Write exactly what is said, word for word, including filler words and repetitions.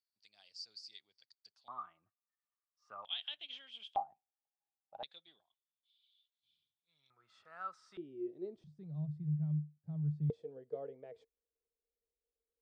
something I associate with the decline. So I, I think Scherzer's fine, but I could be wrong. Hmm. We shall see. An interesting off-season com- conversation regarding Max